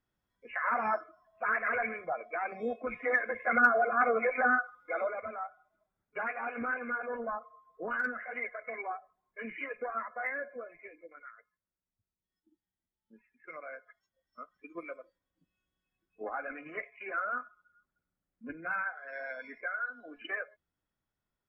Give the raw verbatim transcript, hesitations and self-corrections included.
اشعارات صعد على المنبر قال مو كل شيء بالسماء والارض لله، قالوا لا بلى، قال المال مال الله وانا خليفه الله، ان شئت اعطيت وان شئت منعت. شنو رايك؟ ها تقول له بس. وهذا من يحكي ها من لسان وشيء